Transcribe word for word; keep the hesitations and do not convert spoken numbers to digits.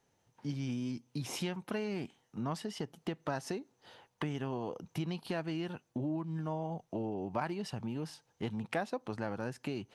Y, y siempre, no sé si a ti te pase, pero tiene que haber uno o varios amigos. En mi caso, pues la verdad es que